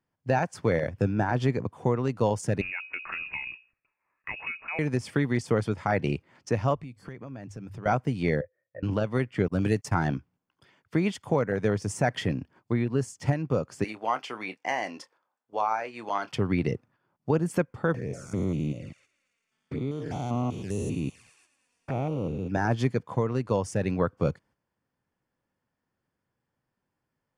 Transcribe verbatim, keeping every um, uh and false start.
That's where the magic of a quarterly goal setting. Created this free resource with Heidi to help you create momentum throughout the year and leverage your limited time. For each quarter, there is a section where you list ten books that you want to read and why you want to read it. What is the purpose? Magic of Quarterly Goal Setting Workbook.